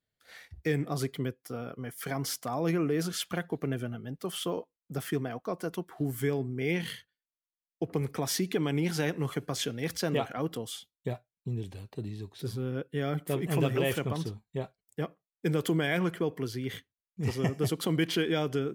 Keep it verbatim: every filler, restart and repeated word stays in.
En als ik met, uh, met Franstalige lezers sprak op een evenement of zo, dat viel mij ook altijd op hoeveel meer op een klassieke manier zij nog gepassioneerd zijn ja. door auto's. Ja, inderdaad, dat is ook zo. Dus, uh, ja, ik, dat, ik vond het heel frappant. Ja. Ja, en dat doet mij eigenlijk wel plezier. Dat is, uh, dat is ook zo'n beetje ja, de,